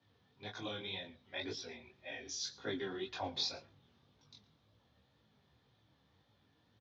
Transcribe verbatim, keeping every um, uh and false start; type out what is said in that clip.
Nickelodeon Magazine as Gregory Thompson.